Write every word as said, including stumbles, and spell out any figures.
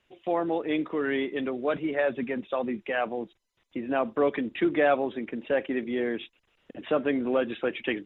formal inquiry into what he has against all these gavels. He's now broken two gavels in consecutive years. It's something the legislature takes